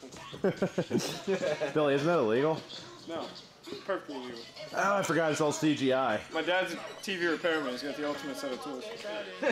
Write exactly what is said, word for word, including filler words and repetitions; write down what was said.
Billy, isn't that illegal? No, it's perfectly legal. Oh, I forgot it's all C G I. My dad's a T V repairman. He's got the ultimate set of tools.